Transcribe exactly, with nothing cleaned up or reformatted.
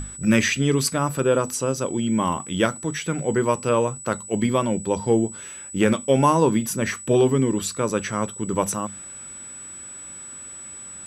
Dnešní Ruská federace zaujímá jak počtem obyvatel, tak obývanou plochou jen o málo víc než polovinu Ruska začátku dvacátého